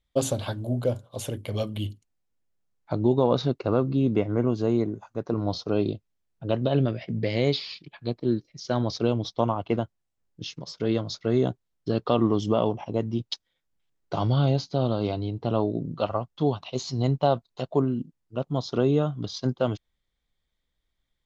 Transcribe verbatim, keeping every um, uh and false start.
مثلا حجوجة، قصر الكبابجي. حجوجة وقصر الكبابجي بيعملوا زي الحاجات المصرية. الحاجات بقى اللي ما بحبهاش الحاجات اللي تحسها مصرية مصطنعة كده، مش مصرية مصرية، زي كارلوس بقى والحاجات دي. طعمها يا اسطى يعني انت لو جربته هتحس ان انت بتاكل حاجات مصرية بس انت مش